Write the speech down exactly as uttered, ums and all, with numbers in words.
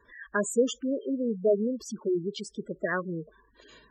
а също и да избегнем психологическите травми.